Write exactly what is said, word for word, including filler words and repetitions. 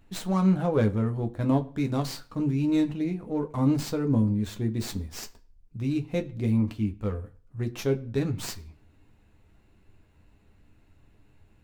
is one, however, who cannot be thus conveniently or unceremoniously dismissed: the head gamekeeper, Richard Dempsey.